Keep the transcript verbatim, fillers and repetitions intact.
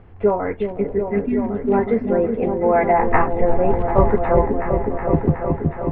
George is the second largest lake in Florida after Lake Okeechobee.